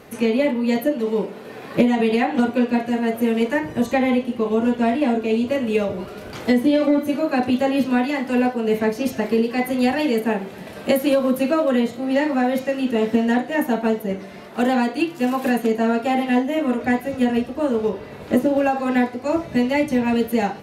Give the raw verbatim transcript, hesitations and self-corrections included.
Geria argudiatzen dugu. Era berean, gaurko elkartarratze honetan, euskararekiko gorrotoari aurka egiten diogu. Ez diogu utziko kapitalismoari antolakunde faxistak elikatzen jarrai dezan. Ez diogu utziko gure eskubideak babesten dituen jendartea zapaltzen. Horregatik, demokrazia eta bakearen alde borrokatzen jarraituko dugu. Ez dugulako onartuko jendea etxegabetzea.